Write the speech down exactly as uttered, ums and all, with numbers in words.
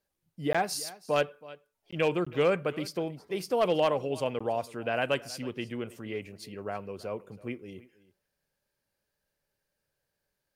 Yes, yes but, but you know they're good, but they still they still have a lot of holes on the roster that I'd like to see what they do in free agency to round those out completely.